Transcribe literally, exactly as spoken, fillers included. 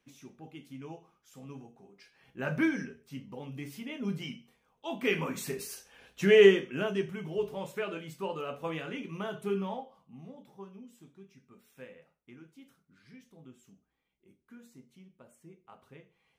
sur Pochettino, son nouveau coach. La bulle, type bande dessinée, nous dit « Ok Moïse, tu es l'un des plus gros transferts de l'histoire de la Première Ligue. Maintenant, montre-nous ce que tu peux faire. » Et le titre juste en dessous. Et que s'est-il passé après?